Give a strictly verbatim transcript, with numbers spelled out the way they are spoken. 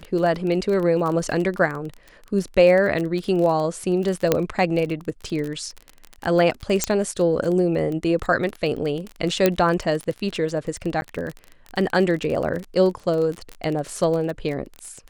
who led him into a room almost underground, whose bare and reeking walls seemed as though impregnated with tears. A lamp placed on a stool illumined the apartment faintly and showed Dantes the features of his conductor, an under-jailer, ill-clothed and of sullen appearance.